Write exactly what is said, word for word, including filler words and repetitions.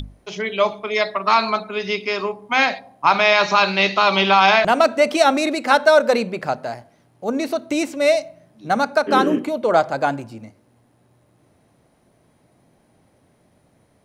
यशस्वी लोकप्रिय प्रधानमंत्री जी के रूप में हमें ऐसा नेता मिला है। नमक देखिए अमीर भी खाता है और गरीब भी खाता है। उन्नीस सौ तीस में नमक का कानून क्यों तोड़ा था गांधी जी ने?